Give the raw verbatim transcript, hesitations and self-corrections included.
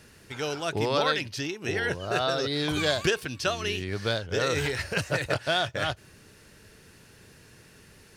Go lucky what morning a, team here. Well, you bet. Biff and Tony. You bet.